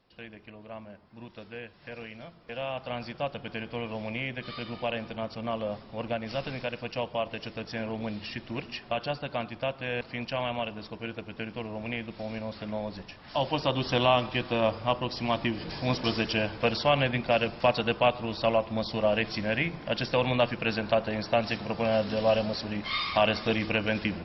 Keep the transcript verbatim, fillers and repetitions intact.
trei de kilograme brută de heroină. Era tranzitată pe teritoriul României de către gruparea internațională organizată, din care făceau parte cetățeni români și turci, această cantitate fiind cea mai mare descoperită pe teritoriul României după o mie nouă sute nouăzeci. Au fost aduse la anchetă aproximativ unsprezece persoane, din care față de patru s-a luat măsura reținerii, acestea urmând a fi prezentate instanței cu propunerea de luare măsurii arestării preventive.